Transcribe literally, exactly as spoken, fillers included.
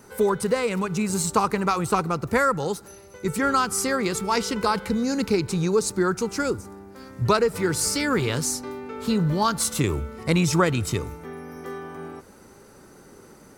for today. And what Jesus is talking about when he's talking about the parables, if you're not serious, why should God communicate to you a spiritual truth? But if you're serious, he wants to, and he's ready to.